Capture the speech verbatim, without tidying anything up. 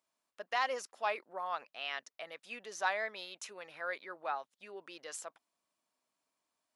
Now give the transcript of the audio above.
But that is quite wrong, aunt, and if you desire me to inherit your wealth, you will be disappointed.